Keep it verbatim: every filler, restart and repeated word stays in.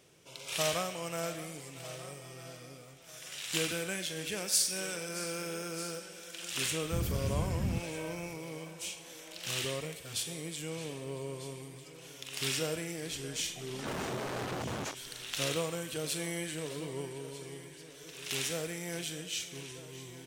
حرم و نبینم یه دل شکسته که شده فراموش نداره کسی جز که ذریع شش روش نداره کسی جز که ذریع شش روش